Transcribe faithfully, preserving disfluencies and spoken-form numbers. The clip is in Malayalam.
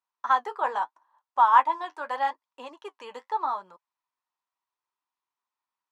അത് കൊള്ളാം. പാഠങ്ങൾ തുടരാൻ എനിക്ക് തിടുക്കമാവുന്നു.